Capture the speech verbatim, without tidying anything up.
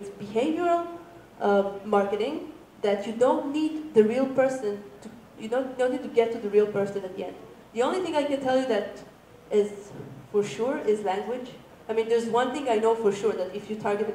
It's behavioral uh, marketing that you don't need the real person, to, you don't, don't need to get to the real person at the end. The only thing I can tell you that is for sure is language. I mean, there's one thing I know for sure, that if you target